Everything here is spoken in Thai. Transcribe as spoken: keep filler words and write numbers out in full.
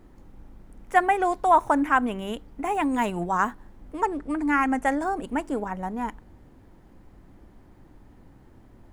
จะไม่รู้ตัวคนทำอย่างนี้ได้ยังไงวะมันมันงานมันจะเริ่มอีกไม่กี่วันแล้วเนี่ย